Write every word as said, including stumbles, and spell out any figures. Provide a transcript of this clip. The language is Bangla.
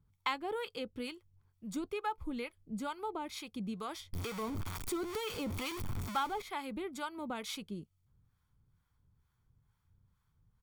এগারোই এপ্রিল জ্যোতিবা ফুলের জন্মবার্ষিকী দিবস এবং চোদ্দোই এপ্রিল বাবাসাহেবের জন্মবার্ষিকী।